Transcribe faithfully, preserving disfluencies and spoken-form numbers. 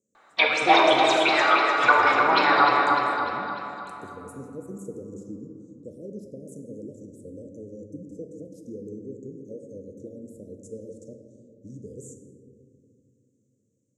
Auf Instagram geschrieben, der halbe Spaß in eure Lachanfälle, eure Intro-Quatsch-Dialoge und auch eure kleinen Fights erreicht habt. Liebe es.